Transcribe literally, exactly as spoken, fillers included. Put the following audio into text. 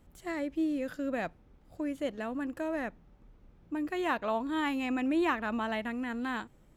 ใช่พี่คือแบบคุยเสร็จแล้วมันก็แบบมันก็อยากร้องไห้ไงมันไม่อยากทำอะไรทั้งนั้นน่ะ